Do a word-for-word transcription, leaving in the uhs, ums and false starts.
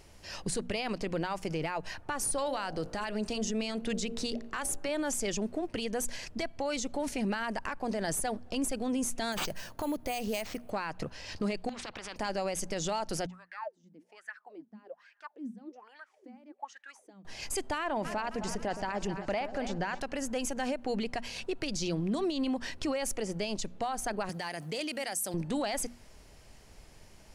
O Supremo Tribunal Federal passou a adotar o entendimento de que as penas sejam cumpridas depois de confirmada a condenação em segunda instância, como T R F quatro. No recurso apresentado ao S T J, os advogados de defesa argumentaram que a prisão de Lula fere a Constituição. Citaram o fato de se tratar de um pré-candidato à presidência da República e pediam, no mínimo, que o ex-presidente possa aguardar a deliberação do S T J